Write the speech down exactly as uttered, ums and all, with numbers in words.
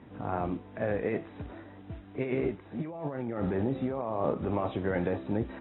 Um, uh, it's, it's, you are running your own business, you are the master of your own destiny.